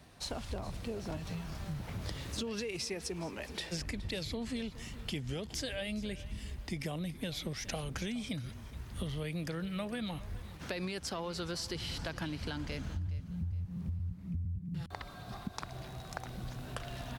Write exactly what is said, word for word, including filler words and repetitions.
Sachte auf der Seite. So sehe ich es jetzt im Moment. Es gibt ja so viel Gewürze eigentlich, die gar nicht mehr so stark riechen. Aus welchen Gründen auch immer. Bei mir zu Hause wüsste ich, da kann ich lang gehen.